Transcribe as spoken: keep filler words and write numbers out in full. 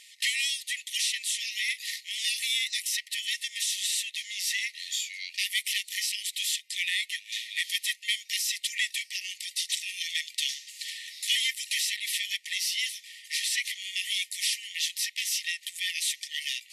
Que lors d'une prochaine soirée, mon mari accepterait de me sodomiser avec la présence de ce collègue, et peut-être même passer tous les deux par un petit trou en même temps. Croyez-vous que ça lui ferait plaisir? Je sais que mon mari est cochon, mais je ne sais pas s'il est ouvert à ce point-là.